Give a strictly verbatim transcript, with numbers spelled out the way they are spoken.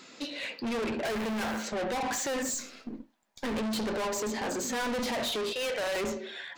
you open that four boxes, and each of the boxes has a sound attached. You hear those,